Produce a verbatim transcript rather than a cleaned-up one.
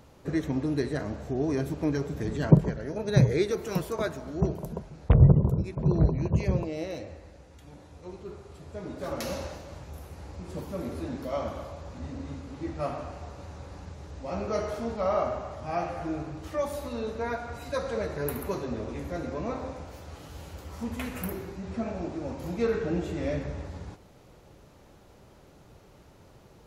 들이 점등되지 않고 연속 동작도 되지 않게 해라. 이건 그냥 A 접점을 써가지고 여기 또 유지형에 여기 또 접점이 있잖아요. 접점이 있으니까 이, 이, 이게 다 일과 이가 다 그 플러스가 C 접점에 되어 있거든요. 그러니까 이거는 굳이 이렇게 하는 거고 두 개를 동시에